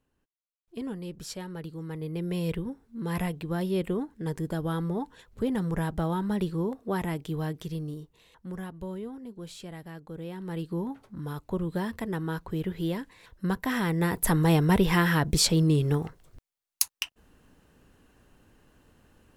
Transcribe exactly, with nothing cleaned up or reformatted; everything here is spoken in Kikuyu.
Ĩno nĩ mbica ya marigũ manene meru ma rangi wa yellow na thutha wamo kwĩna mũramba wa marigũ wa rangi wa ngirini. Mũramba ũyũ nĩguo ũciaraga ngoro ya marigũ ma kũruga kana ma kwĩruhia, makahana ta maya marĩ haha mbica-inĩ ĩno.